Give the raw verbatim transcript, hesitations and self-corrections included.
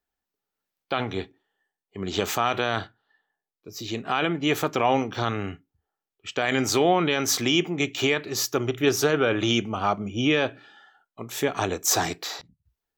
Danke, himmlischer Vater, dass ich in allem dir vertrauen kann, durch deinen Sohn, der ins Leben gekehrt ist, damit wir selber Leben haben, hier und für alle Zeit.